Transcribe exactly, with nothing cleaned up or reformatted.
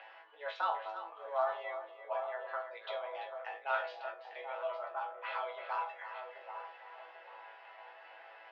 yourself. Who are you? What you're currently doing at, at Next, and maybe a little bit about how you got there.